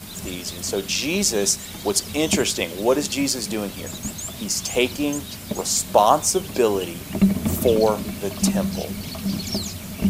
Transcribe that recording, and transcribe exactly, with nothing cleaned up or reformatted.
these. And so Jesus, what's interesting, what is Jesus doing here? He's taking responsibility for the temple.